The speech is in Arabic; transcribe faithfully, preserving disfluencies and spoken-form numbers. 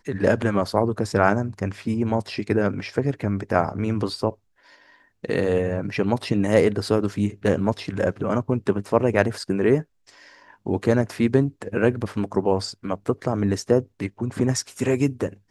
اللي قبل ما يصعدوا كأس العالم كان في ماتش كده، مش فاكر كان بتاع مين بالظبط. آه، مش الماتش النهائي اللي صعدوا فيه، لا الماتش اللي قبله، انا كنت بتفرج عليه في اسكندرية. وكانت في بنت راكبة في الميكروباص، ما بتطلع من الاستاد بيكون في ناس كتيرة جدا.